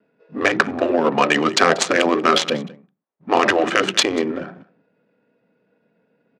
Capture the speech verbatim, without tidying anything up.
Make more money with tax sale investing. Module fifteen.